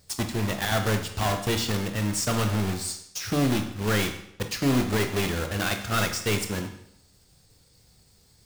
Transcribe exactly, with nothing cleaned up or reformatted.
between the average politician and someone who's truly great, a truly great leader, an iconic statesman.